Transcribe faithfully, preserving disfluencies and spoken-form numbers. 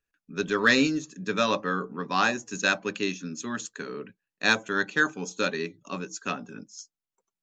The deranged developer revised his application source code after a careful study of its contents.